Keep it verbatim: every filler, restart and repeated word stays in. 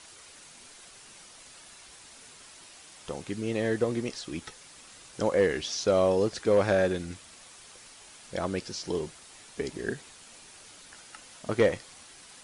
Don't give me an error. Don't give me sweet. No errors. So let's go ahead and yeah, I'll make this a little bigger. Okay.